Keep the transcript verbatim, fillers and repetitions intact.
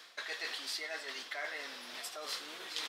¿A qué te quisieras dedicar en Estados Unidos?